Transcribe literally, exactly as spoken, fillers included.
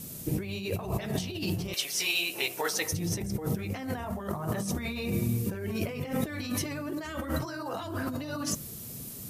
Three O M G, can't you see? Eight, four, six, two, six, four, three, and now we're on a spree. Thirty-eight and thirty-two, now we're blue. Oh, who knew?